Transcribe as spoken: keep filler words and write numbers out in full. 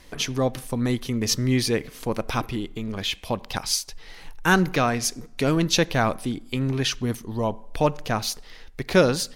Much Rob for making this music for the Pappy English podcast. And guys, go and check out the English with Rob podcast, because